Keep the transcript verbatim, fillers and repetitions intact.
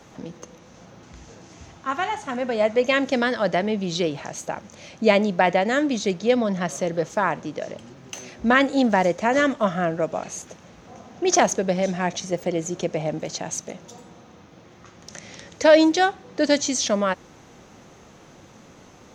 اول از همه باید بگم که من آدم ویژه‌ای هستم. یعنی بدنم ویژگی منحصر به فردی داره. من این ور تنم آهنرباست. میچسبه به هم هر چیز فلزی که به هم بچسبه. تا اینجا دو تا چیز شما